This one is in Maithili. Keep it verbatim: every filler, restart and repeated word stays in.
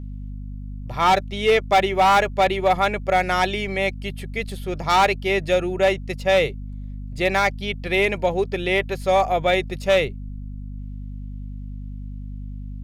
भारतीय परिवार परिवहन प्रणालीमे किछु किछु सुधारके जरूरति छै, जेनाकि ट्रेन बहुत लेटसँ अबैत छै।